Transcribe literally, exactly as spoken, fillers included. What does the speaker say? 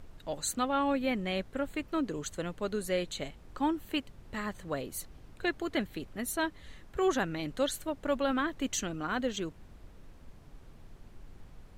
Osnovao je neprofitno društveno poduzeće Confit Pathways, koje putem fitnessa pruža mentorstvo problematičnoj mladeži u